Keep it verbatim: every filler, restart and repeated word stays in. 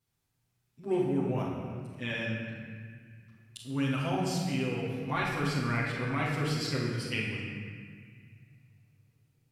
World War One, and when Hallsfield, my first interaction, or my first discovery of this game